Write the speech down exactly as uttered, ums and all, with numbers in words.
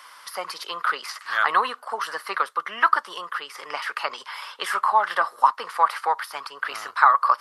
percentage increase. Yeah. I know you quoted the figures, but look at the increase in Letterkenny. It recorded a whopping forty-four percent increase mm. in power cuts.